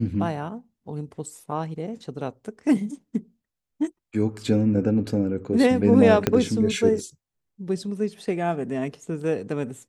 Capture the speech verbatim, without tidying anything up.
Hı hı. Bayağı Olimpos sahile çadır attık. Yok canım, neden utanarak olsun? Ve bu Benim ya arkadaşım yaşıyordu. başımıza başımıza hiçbir şey gelmedi yani kimse de demedi